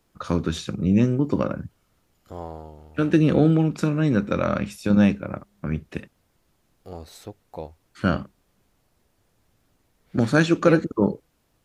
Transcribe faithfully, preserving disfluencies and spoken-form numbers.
買うとしてもにねんごとかだね。基あ本的に大物釣らないんだったら必要ないから、網って。あ、あ、そっか。さあ、もう最初からけど、